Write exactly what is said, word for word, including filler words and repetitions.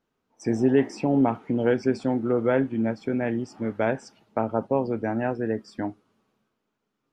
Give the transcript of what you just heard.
Ces élections marquent une récession globale du nationalisme basque par rapport aux dernières élections.